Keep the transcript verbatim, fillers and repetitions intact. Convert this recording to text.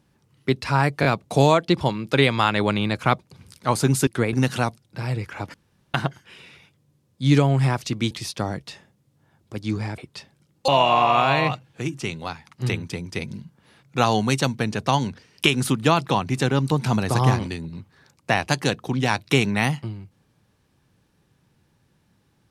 ปิดท้ายกับโค้ดที่ผมเตรียมมาในวันนี้นะครับเอาซึ้งสึกเกรงนะครับได้เลยครับ You don't have to be to start but you have it อ๋อเฮ้ยเจ๋งว่ะเจ๋งเจ๋งเจ๋งเราไม่จำเป็นจะต้องเก่งสุดยอดก่อนที่จะเริ่มต้นทำอะไรสักอย่างหนึ่งแต่ถ้าเกิดคุณอยากเก่งนะ